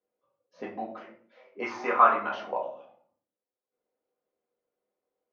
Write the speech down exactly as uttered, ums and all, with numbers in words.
ses boucles, et serra les mâchoires.